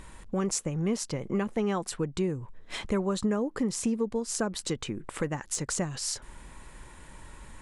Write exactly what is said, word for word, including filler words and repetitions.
Once they missed it, nothing else would do. There was no conceivable substitute for that success.